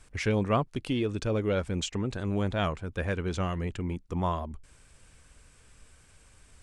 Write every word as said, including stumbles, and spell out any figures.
Michel dropped the key of the telegraph instrument and went out at the head of his army to meet the mob.